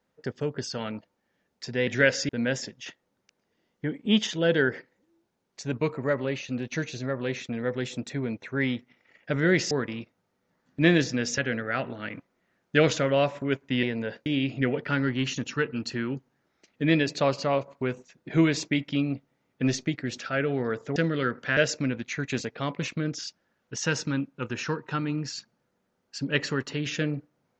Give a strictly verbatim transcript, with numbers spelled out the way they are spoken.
to focus on today, address the message. You know, each letter to the book of Revelation, the churches in Revelation and Revelation two and three, have a very story, and then there's an ascent or outline. They all start off with the in the you know what congregation it's written to, and then it starts off with who is speaking and the speaker's title or authority. Similar assessment of the church's accomplishments, assessment of the shortcomings, some exhortation,